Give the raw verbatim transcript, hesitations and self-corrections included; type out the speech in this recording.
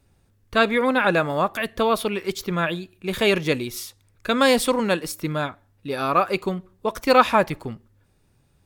تابعونا على مواقع التواصل الاجتماعي لخير جليس، كما يسرنا الاستماع لآرائكم واقتراحاتكم.